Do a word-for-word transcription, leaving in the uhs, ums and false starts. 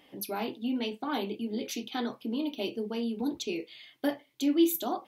right? You may find that you literally cannot communicate the way you want to. But do we stop?